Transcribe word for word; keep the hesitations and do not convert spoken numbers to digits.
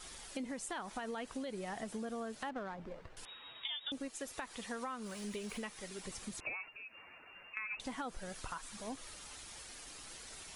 In herself, I like Lydia as little as ever I did. I think we've suspected her wrongly in being connected with this conspiracy. To help her if possible.